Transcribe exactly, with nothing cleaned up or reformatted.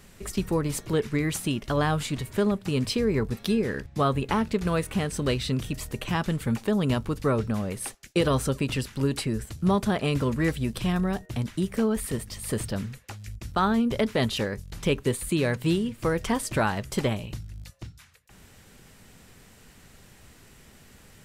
sixty forty split rear seat allows you to fill up the interior with gear, while the active noise cancellation keeps the cabin from filling up with road noise. It also features Bluetooth, multi-angle rear-view camera, and Eco Assist system. Find adventure. Take this C R V for a test drive today.